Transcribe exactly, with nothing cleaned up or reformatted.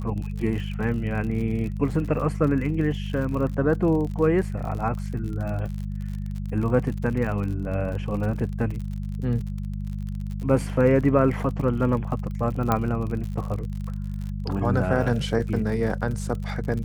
يخرج من الجيش، فاهم؟ يعني كول سنتر اصلا الانجليش مرتباته كويسة على عكس ال- اللغات التانية او الشغلانات التانية. مم. بس فهي دي بقى الفترة اللي انا مخطط لها ان انا اعملها ما بين التخرج وانا فعلا شايف ان والتخريج. هي انسب حاجة